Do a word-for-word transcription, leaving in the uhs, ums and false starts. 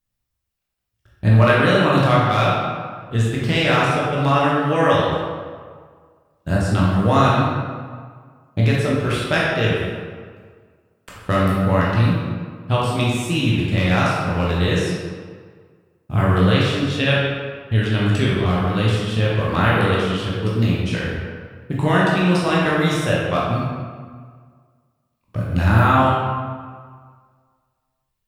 And what I really want to talk about is the chaos of the modern world. That's number one. I get some perspective from the quarantine. Helps me see the chaos for what it is. Our relationship, here's number two, our relationship or my relationship with nature. The quarantine was like a reset button. But now,